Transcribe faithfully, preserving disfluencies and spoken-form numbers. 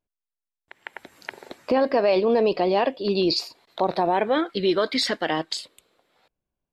Té el cabell una mica llarg i llis, porta barba i bigoti separats.